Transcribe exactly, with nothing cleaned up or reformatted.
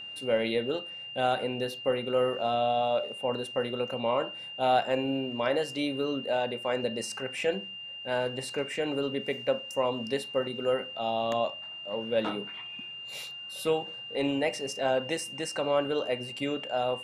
variable uh, in this particular uh, for this particular command, uh, and minus d will uh, define the description. Uh, description will be picked up from this particular uh, uh, value. So in next uh, this this command will execute uh,